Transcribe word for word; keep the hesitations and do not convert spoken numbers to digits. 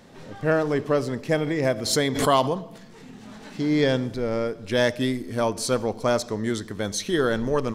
Apparently, President Kennedy had the same problem. He and uh, Jackie held several classical music events here, and more than